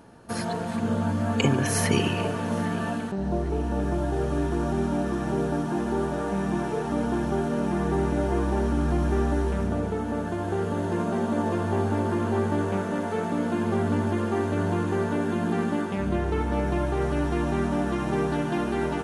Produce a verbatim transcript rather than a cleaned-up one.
in the sea.